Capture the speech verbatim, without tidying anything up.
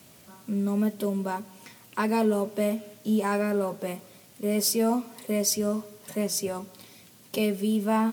no me tumba. A galope y a galope, recio, recio, recio, que viva